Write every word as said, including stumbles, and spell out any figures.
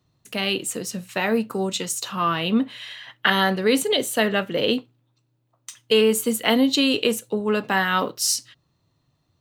Gate, so it's a very gorgeous time. And the reason it's so lovely is this energy is all about